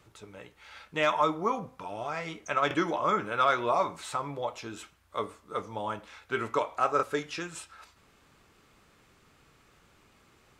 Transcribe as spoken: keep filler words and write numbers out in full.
to me. Now, I will buy, and I do own, and I love some watches of, of mine that have got other features.